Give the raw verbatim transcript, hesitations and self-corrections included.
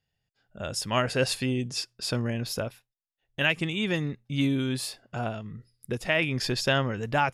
uh, some R S S feeds, some random stuff. And I can even use um, the tagging system or the